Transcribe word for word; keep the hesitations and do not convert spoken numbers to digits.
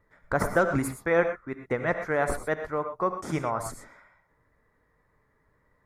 Kasdaglis paired with Demetrius Petrokokkinos